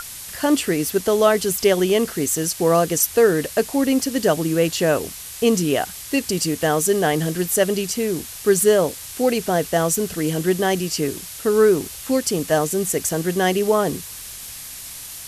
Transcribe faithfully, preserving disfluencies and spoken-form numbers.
Countries with the largest daily increases for August third, according to the W H O. India, fifty-two thousand nine hundred seventy-two. Brazil, forty-five thousand three hundred ninety-two. Peru, fourteen thousand six hundred ninety-one.